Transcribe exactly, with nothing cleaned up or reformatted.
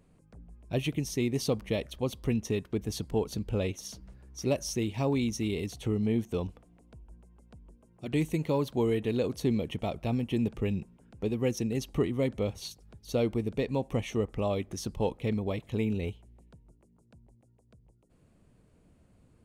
As you can see, this object was printed with the supports in place, so let's see how easy it is to remove them. I do think I was worried a little too much about damaging the print, but the resin is pretty robust, so with a bit more pressure applied, the support came away cleanly.